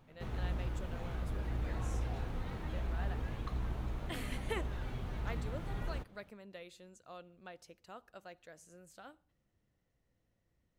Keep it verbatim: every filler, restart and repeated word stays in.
And, then, and I made sure no one else would get mad at me. I do a lot of like recommendations on my TikTok of like dresses and stuff.